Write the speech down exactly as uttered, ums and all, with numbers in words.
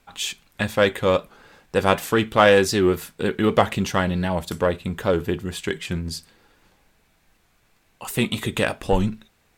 F A Cup. They've had three players who have who are back in training now after breaking COVID restrictions. I think you could get a point